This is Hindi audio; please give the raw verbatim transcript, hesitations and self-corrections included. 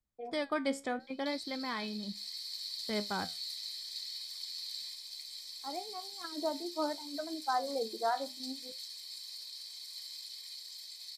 तेरे को डिस्टर्ब नहीं करा इसलिए मैं आई नहीं तेरे पास। अरे नहीं, आ जाती थोड़ा टाइम तो मैं निकाल ही लेती यार इतनी।